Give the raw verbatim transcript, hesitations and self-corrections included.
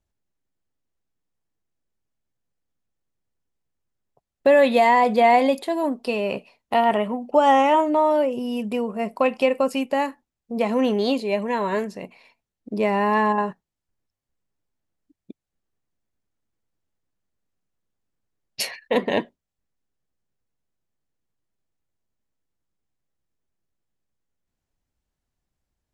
Pero ya, ya el hecho con que agarres un cuaderno y dibujes cualquier cosita, ya es un inicio, ya es un avance. Ya,